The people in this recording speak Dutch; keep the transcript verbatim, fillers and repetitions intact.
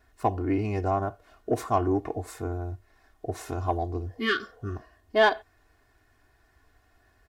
van beweging gedaan heb, of gaan lopen of, uh, of uh, gaan wandelen. Ja. Hm. ja.